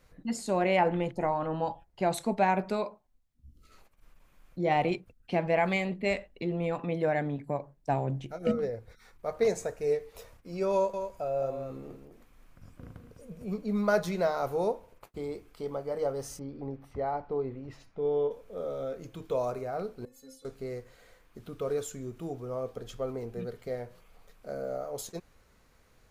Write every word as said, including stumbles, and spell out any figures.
Professore al metronomo, che ho scoperto ieri che è veramente il mio migliore amico da oggi. Ah, vabbè. Ma pensa che io ehm, i- immaginavo che, che magari avessi iniziato e visto eh, i tutorial, nel senso che i tutorial su YouTube, no? Principalmente perché eh, ho sentito